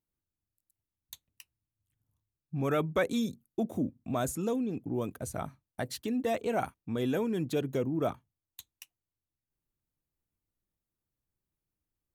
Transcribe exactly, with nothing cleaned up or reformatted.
Murabba'i uku masu launin ruwan ƙasa a cikin da'ira mai launin jar garura.